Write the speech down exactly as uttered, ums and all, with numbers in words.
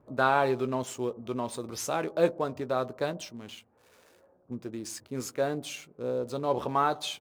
da área do nosso, do nosso adversário, a quantidade de cantos, mas, como te disse, quinze cantos, uh, dezanove remates,